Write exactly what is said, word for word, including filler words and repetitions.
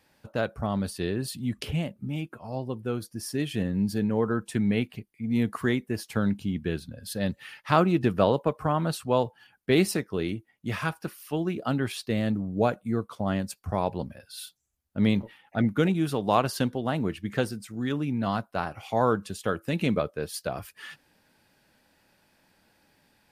that promise is, you can't make all of those decisions in order to make, you know, create this turnkey business. And how do you develop a promise? Well, basically, you have to fully understand what your client's problem is. I mean, I'm going to use a lot of simple language because it's really not that hard to start thinking about this stuff.